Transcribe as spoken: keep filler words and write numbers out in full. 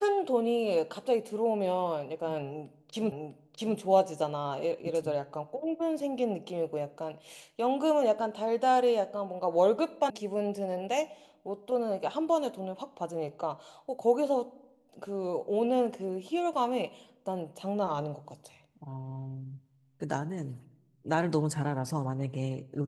큰 돈이 갑자기 들어오면 약간 기분 기분 좋아지잖아. 이- 그치. 이래저래 약간 꽁돈 생긴 느낌이고 약간 연금은 약간 달달이 약간 뭔가 월급 받는 기분 드는데 로또는 이게 한 번에 돈을 확 받으니까 어, 거기서 그 오는 그 희열감이 난 장난 아닌 것 같아. 어, 그 나는 나를 너무 잘 알아서 만약에